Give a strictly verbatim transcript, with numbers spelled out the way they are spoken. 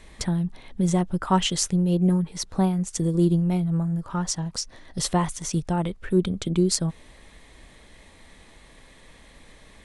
time, Mazeppa cautiously made known his plans to the leading men among the Cossacks, as fast as he thought it prudent to do so.